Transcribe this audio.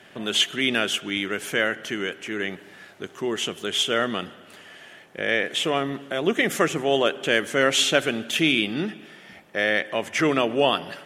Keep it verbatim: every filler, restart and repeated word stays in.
on the screen as we refer to it during the course of this sermon. Uh, so I'm uh, looking first of all at uh, verse seventeen uh, of Jonah one.